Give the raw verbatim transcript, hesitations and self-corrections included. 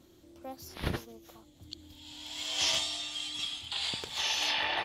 Press the loop up.